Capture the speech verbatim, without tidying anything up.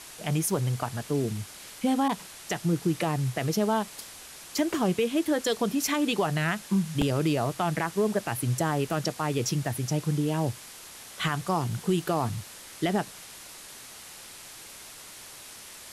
อันนี้ส่วนหนึ่งก่อนมาตูมพี่ว่าจับมือคุยกันแต่ไม่ใช่ว่าฉันถอยไปให้เธอเจอคนที่ใช่ดีกว่านะเดี๋ยวเดี๋ยวตอนรักร่วมกันตัดสินใจตอนจะไปอย่าชิงตัดสินใจคนเดียวถามก่อนคุยก่อนและแบบ